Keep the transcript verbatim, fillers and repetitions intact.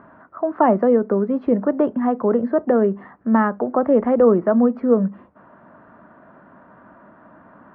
Không phải do yếu tố di truyền quyết định hay cố định suốt đời mà cũng có thể thay đổi do môi trường.